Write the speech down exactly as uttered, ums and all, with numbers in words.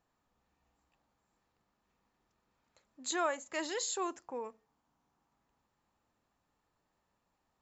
джой скажи шутку